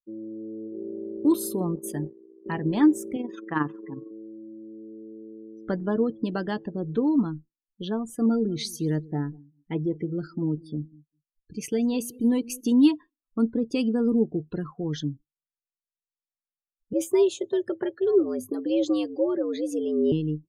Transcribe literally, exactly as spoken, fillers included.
У солнца. Армянская сказка. В подворотне богатого дома жался малыш-сирота, одетый в лохмотья. Прислоняясь спиной к стене, он протягивал руку к прохожим. Весна еще только проклюнулась, но ближние горы уже зеленели.